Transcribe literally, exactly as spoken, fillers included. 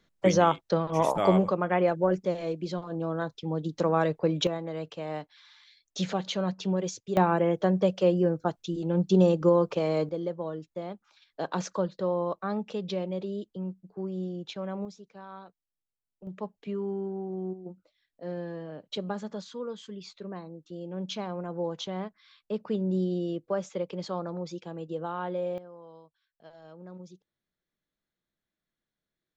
Quindi Esatto, ci o stava. comunque magari a volte hai bisogno un attimo di trovare quel genere che ti faccia un attimo respirare, tant'è che io infatti non ti nego che delle volte, uhm, ascolto anche generi in cui c'è una musica un po' più, uhm, cioè basata solo sugli strumenti, non c'è una voce e quindi può essere, che ne so, una musica medievale o, uhm, una musica